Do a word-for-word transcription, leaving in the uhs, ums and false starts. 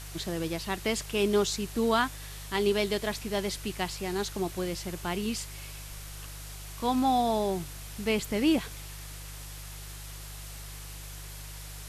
Museo de Bellas Artes, que nos sitúa al nivel de otras ciudades picasianas como puede ser París. ¿Cómo ve este día?